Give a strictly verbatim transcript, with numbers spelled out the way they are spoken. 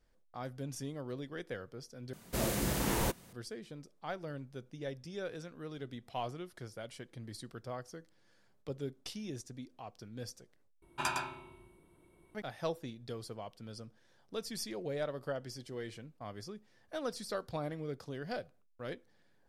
I've been seeing a really great therapist, and during conversations, I learned that the idea isn't really to be positive, because that shit can be super toxic, but the key is to be optimistic. A healthy dose of optimism lets you see a way out of a crappy situation, obviously, and lets you start planning with a clear head, right?